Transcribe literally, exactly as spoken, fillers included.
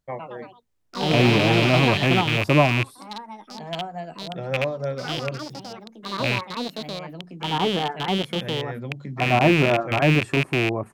ايوه ايوه، لا هو حلو، هو سبعة ونص. اه لا لا حوار اه لا لا حوار الصراحة. انا عايز اشوفه يعني ده ممكن ده انا عايز انا عايز اشوفه يعني ده ممكن انا عايز دنيتي انا فاهم. عايز اشوفه